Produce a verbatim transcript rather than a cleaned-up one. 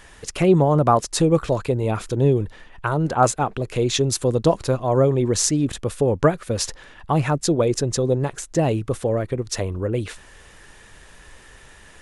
It came on about two o'clock in the afternoon, and as applications for the doctor are only received before breakfast, I had to wait until the next day before I could obtain relief.